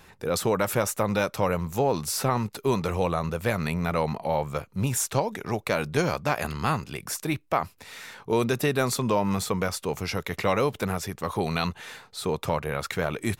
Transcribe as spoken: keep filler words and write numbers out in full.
Deras hårda festande tar en våldsamt underhållande vändning när de av misstag råkar döda en manlig strippa. Och under tiden som de som bäst då försöker klara upp den här situationen så tar deras kväll ytterligare